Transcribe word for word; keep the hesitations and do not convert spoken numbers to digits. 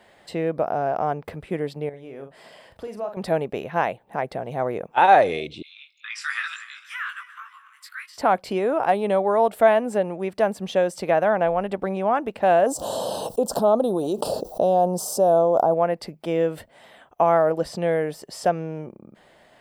YouTube uh, on computers near you. Please welcome Tony B. Hi. Hi, Tony. How are you? Hi, A G. Thanks for having me. Yeah, no problem. It's great to talk to you. Uh, you know, we're old friends, and we've done some shows together, and I wanted to bring you on because it's Comedy Week, and so I wanted to give our listeners some